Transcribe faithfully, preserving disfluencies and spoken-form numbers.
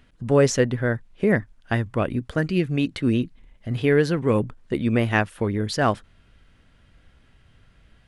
The boy said to her, "Here, I have brought you plenty of meat to eat, and here is a robe that you may have for yourself."